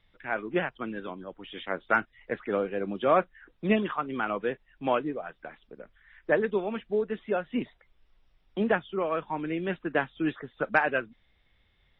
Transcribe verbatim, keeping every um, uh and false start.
تقریبی حتما نظامی‌ها پشتش هستن، اسکلای غیر مجاز، نمیخوان این منابع مالی رو از دست بدن. دلیل دومش بعد سیاسی است. این دستور آقای خامنه‌ای مثل دستوری است که بعد از